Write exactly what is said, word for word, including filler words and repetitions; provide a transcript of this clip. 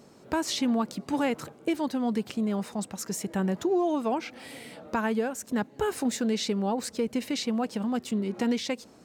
passe chez moi, qui pourrait être éventuellement décliné en France parce que c'est un atout. En revanche, par ailleurs, ce qui n'a pas fonctionné chez moi ou ce qui a été fait chez moi qui vraiment est, une, est un échec